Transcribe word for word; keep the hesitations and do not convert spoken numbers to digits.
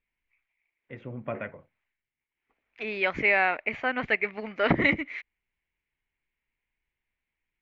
Eso es un patacón. Y, o sea, ¿esa no hasta qué punto?